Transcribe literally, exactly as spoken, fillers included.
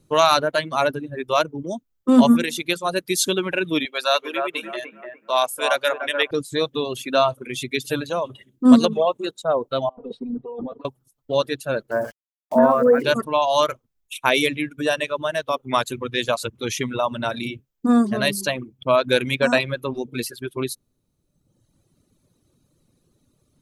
थोड़ा आधा टाइम आधा दिन हरिद्वार घूमो और फिर ऋषिकेश वहां से तीस किलोमीटर दूरी पे, ज्यादा दूरी भी नहीं है, तो आप फिर अगर अपने व्हीकल से हो तो सीधा फिर ऋषिकेश चले जाओ। मतलब बहुत ही अच्छा होता है वहाँ पे, तो मतलब बहुत ही अच्छा रहता है। और अगर थोड़ा और हाई एल्टीट्यूड पे जाने का मन है तो आप हिमाचल प्रदेश जा सकते हो, शिमला मनाली है ना। इस टाइम थोड़ा गर्मी का टाइम है तो वो प्लेसेस भी थोड़ी